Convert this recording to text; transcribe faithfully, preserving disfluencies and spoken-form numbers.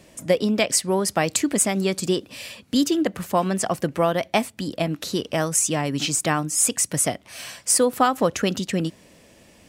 The index rose by two percent year-to-date, beating the performance of the broader F B M K L C I, which is down six percent. So far for twenty twenty,